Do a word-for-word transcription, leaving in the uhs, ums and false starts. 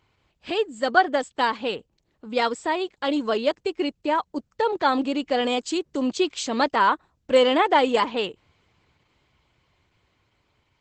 हे जबरदस्त आहे! व्यावसायिक आणि वैयक्तिकरित्या उत्तम कामगिरी करण्याची तुमची क्षमता प्रेरणादायी आहे.